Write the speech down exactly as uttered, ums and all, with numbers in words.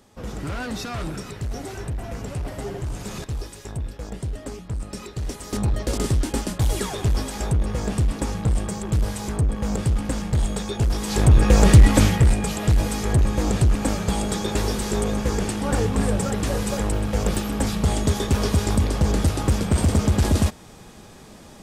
لا ان شاء الله.